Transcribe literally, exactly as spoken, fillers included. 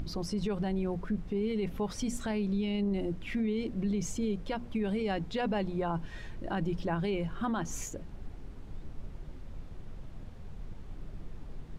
Cisjordanie occupée, les forces israéliennes tuées, blessées et capturées à Jabalia, a déclaré Hamas.